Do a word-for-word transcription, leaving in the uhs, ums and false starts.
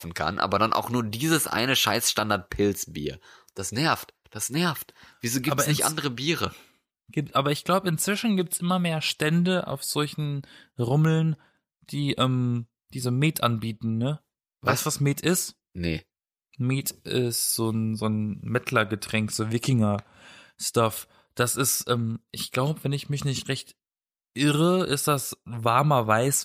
kann, aber dann auch nur dieses eine scheiß Standard-Pilz-Bier. Das nervt, das nervt. Wieso gibt es nicht andere Biere? Gibt, aber ich glaube, inzwischen gibt es immer mehr Stände auf solchen Rummeln, die ähm, diese Met anbieten, ne? Weißt du, was Met ist? Nee. Met ist so ein, so ein Mettler-Getränk, so Wikinger-Stuff. Das ist, ähm, ich glaube, wenn ich mich nicht recht irre, ist das warmer Weiß,